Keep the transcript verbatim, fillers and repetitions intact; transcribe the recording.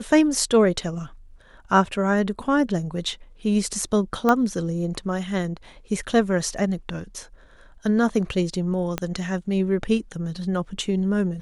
A famous storyteller. After I had acquired language, he used to spill clumsily into my hand his cleverest anecdotes, and nothing pleased him more than to have me repeat them at an opportune moment.